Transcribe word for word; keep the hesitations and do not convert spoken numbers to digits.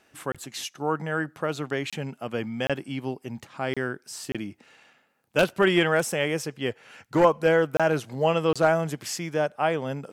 for its extraordinary preservation of a medieval entire city. That's pretty interesting. I guess if you go up there, that is one of those islands. If you see that island,